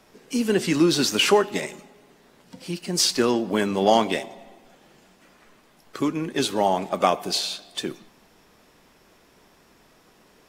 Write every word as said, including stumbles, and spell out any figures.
Even if he loses the short game, he can still win the long game. Putin is wrong about this too.